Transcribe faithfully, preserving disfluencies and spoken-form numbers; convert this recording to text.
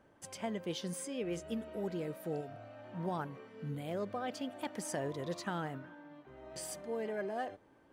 television series in audio form, one nail-biting episode at a time. Spoiler alert,